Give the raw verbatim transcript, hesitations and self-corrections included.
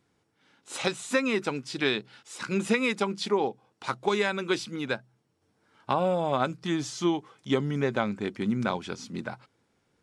살생의 정치를 상생의 정치로 바꿔야 하는 것입니다. 아, 안뜰수 연민의당 대표님 나오셨습니다.